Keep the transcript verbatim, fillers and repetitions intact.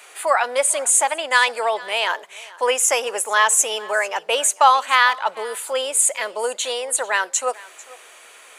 For a missing seventy-nine-year-old man. Police say he was last seen wearing a baseball hat, a blue fleece, and blue jeans around two o'clock.